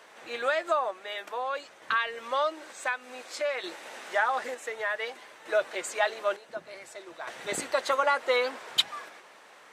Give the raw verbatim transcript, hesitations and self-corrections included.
Y luego me voy al Mont Saint-Michel. Ya os enseñaré lo especial y bonito que es ese lugar. Besitos, chocolate.